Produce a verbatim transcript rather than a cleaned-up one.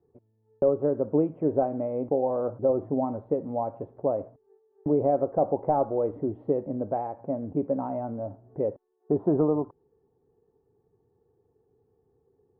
Those are the bleachers I made for those who want to sit and watch us play. We have a couple cowboys who sit in the back and keep an eye on the pitch. This is a little